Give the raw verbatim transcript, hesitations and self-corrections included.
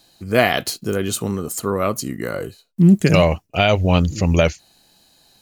that that I just wanted to throw out to you guys. Okay. Oh, I have one from left